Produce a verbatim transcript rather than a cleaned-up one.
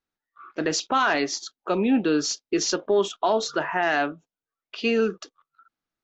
The despised Commodus is supposed also to have killed